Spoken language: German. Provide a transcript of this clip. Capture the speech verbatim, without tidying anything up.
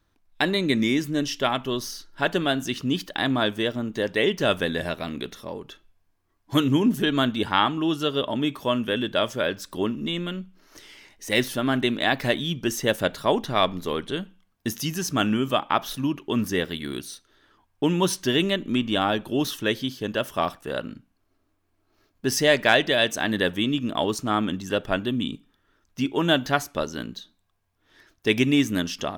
An den genesenen Status hatte man sich nicht einmal während der Delta-Welle herangetraut. Und nun will man die harmlosere Omikron-Welle dafür als Grund nehmen? Selbst wenn man dem R K I bisher vertraut haben sollte, ist dieses Manöver absolut unseriös und muss dringend medial großflächig hinterfragt werden. Bisher galt er als eine der wenigen Ausnahmen in dieser Pandemie, die unantastbar sind. Der genesenen Status.